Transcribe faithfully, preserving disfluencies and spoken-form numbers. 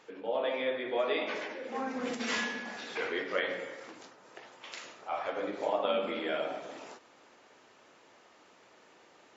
Good morning, everybody. Good morning. Shall we pray? Our Heavenly Father, we uh,